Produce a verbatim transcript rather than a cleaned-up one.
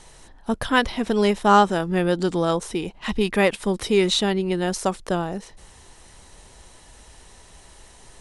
"Oh, kind Heavenly Father," murmured little Elsie, happy, grateful tears shining in her soft eyes.